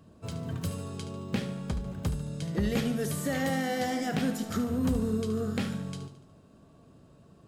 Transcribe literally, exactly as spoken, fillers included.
Les nuits me saignent à petits coups.